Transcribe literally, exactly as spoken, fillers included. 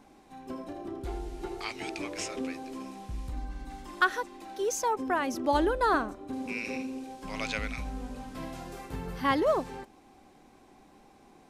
আমিও তোমাকে সারপ্রাইজ দেব। আহা, কি সারপ্রাইজ বলো না। বলা যাবে না। হ্যালো,